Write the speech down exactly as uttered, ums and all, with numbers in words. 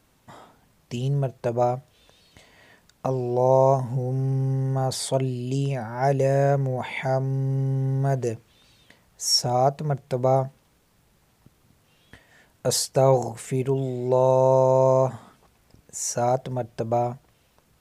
तीन मरतबा अल्लाहुम्मा सल्ली अला मुहम्मद, सात मरतबा अस्तग़फिरुल्लाह, सात मरतबा